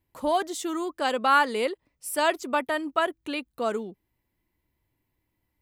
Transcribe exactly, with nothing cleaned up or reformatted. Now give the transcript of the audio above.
खोज शुरू करबा लेल 'सर्च' बटन पर क्लिक करू।